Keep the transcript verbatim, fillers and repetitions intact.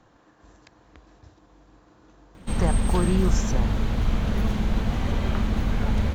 ты обкурился